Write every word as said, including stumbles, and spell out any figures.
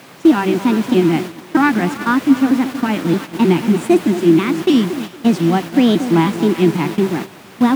The audience understand that progress often shows up quietly, and that consistency, not speed, is what creates lasting impact and growth.